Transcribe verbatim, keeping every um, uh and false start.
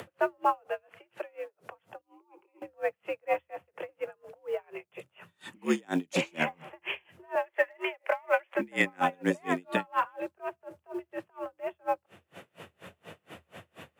samo malo da vas ispravim, pošto moj prezim uvek svi greši, ja se prezivam Gujaničić. Gujaničić, evo. Nadam se da nije problem što nije, sam naravno, izvinite. Ali prosto to mi se samo dešava.